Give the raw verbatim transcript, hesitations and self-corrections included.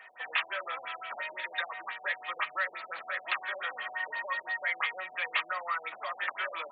Respect for the greatest, respect for the